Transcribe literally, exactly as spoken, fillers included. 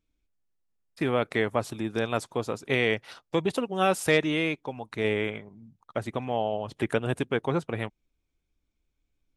Sí, va, que faciliten las cosas. Eh, ¿tú has visto alguna serie como que, así como explicando ese tipo de cosas? Por ejemplo,